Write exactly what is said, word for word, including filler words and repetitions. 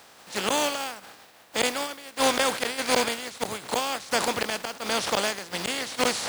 de Lula, em nome do meu querido ministro Rui Costa, cumprimentar também os colegas ministros,